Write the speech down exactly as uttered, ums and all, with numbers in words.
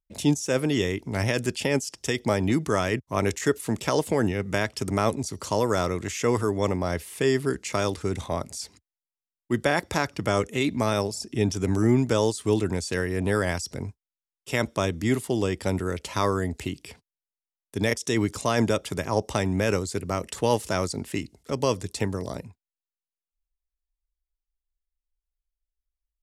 nineteen seventy-eight, and I had the chance to take my new bride on a trip from California back to the mountains of Colorado to show her one of my favorite childhood haunts. We backpacked about eight miles into the Maroon Bells Wilderness area near Aspen, camped by a beautiful lake under a towering peak. The next day we climbed up to the Alpine Meadows at about twelve thousand feet, above the timberline.